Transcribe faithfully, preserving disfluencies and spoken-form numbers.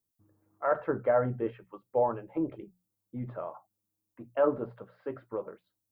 Arthur Gary Bishop was born in Hinckley, Utah, the eldest of six brothers.